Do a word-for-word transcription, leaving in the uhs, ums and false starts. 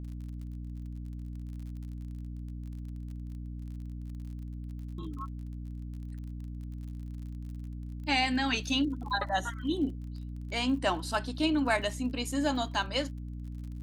É, não, e quem guarda assim é, então, só que quem não guarda assim precisa anotar mesmo